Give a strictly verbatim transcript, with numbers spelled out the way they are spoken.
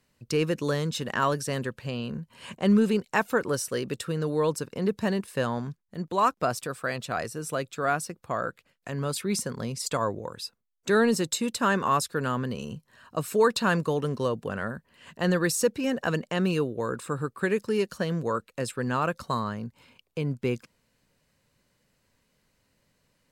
David Lynch and Alexander Payne, and moving effortlessly between the worlds of independent film and blockbuster franchises like Jurassic Park and, most recently, Star Wars. Dern is a two-time Oscar nominee, a four-time Golden Globe winner, and the recipient of an Emmy Award for her critically acclaimed work as Renata Klein in Big